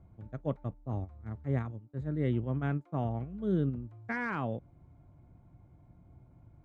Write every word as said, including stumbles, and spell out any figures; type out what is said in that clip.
ผมจะกดตอบ สอง ครับ ขยะผมจะเฉลี่ยอยู่ประมาณ สองหมื่นเก้าพัน